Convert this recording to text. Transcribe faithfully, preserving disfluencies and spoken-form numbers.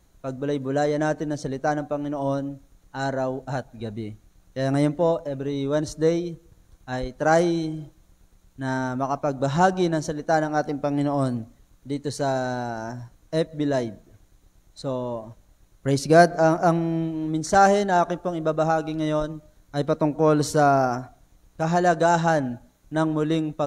Pagbulay-bulayan natin ng salita ng Panginoon araw at gabi. Kaya ngayon po, every Wednesday, ay try na makapagbahagi ng salita ng ating Panginoon dito sa F B Live. So, praise God. Ang, ang mensahe na aking pong ibabahagi ngayon ay patungkol sa kahalagahan ng muling pag